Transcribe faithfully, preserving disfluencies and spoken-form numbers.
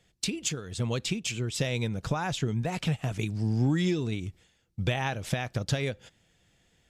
teachers and what teachers are saying in the classroom, that can have a really bad effect. I'll tell you,